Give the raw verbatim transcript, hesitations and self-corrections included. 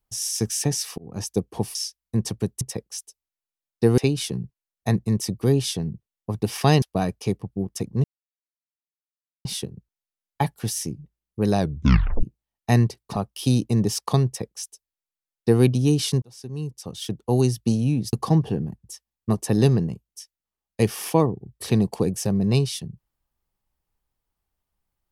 successful as the prophet's interpreted text. The rotation and integration of the findings by a capable technician, accuracy, reliability, and are key in this context. The radiation dosimeter should always be used to complement, not eliminate, a thorough clinical examination.